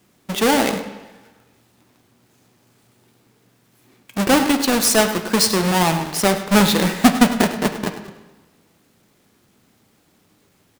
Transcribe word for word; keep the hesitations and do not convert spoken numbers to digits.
joy. And don't get yourself a crystal wand, self-pleasure.